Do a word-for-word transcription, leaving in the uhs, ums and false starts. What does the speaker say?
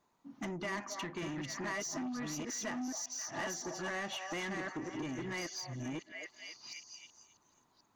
and Daxter Games had similar success as the Crash Bandicoot games.